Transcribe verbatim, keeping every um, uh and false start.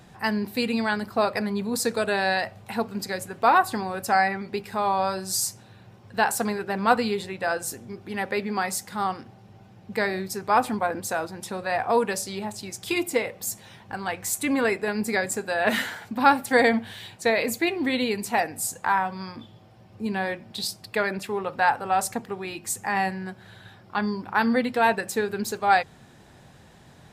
and feeding around the clock, and then you've also got to help them to go to the bathroom all the time because that's something that their mother usually does. You know, baby mice can't go to the bathroom by themselves until they're older, so you have to use Q-tips and like stimulate them to go to the bathroom. So it's been really intense, um, you know, just going through all of that the last couple of weeks, and I'm, I'm really glad that two of them survived.